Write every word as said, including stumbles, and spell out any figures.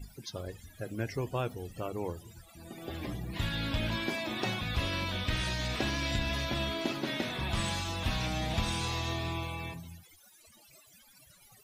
website at metro bible dot org.